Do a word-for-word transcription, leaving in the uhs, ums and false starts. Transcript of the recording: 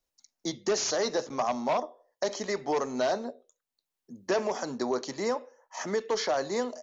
إدى سعيد ذات معمر أكلي بورنان دا محمد وكلي حميطو شعلي